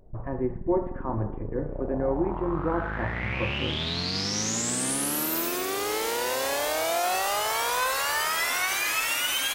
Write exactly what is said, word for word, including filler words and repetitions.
as a sports commentator for the Norwegian Broadcasting Corporation.